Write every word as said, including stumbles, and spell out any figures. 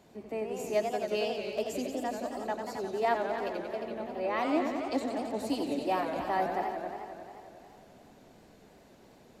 diciendo que existe una, una posibilidad, porque en términos reales eso no es posible, ya está, está